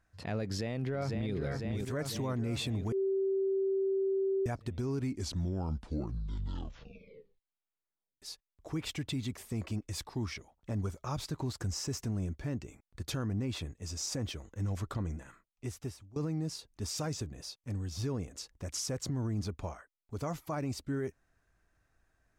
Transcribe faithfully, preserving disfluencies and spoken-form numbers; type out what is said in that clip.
Alexandra Mueller. Threats to our nation. Adaptability is more important than ever. Quick strategic thinking is crucial, and with obstacles consistently impending, determination is essential in overcoming them. It's this willingness, decisiveness, and resilience that sets Marines apart. With our fighting spirit,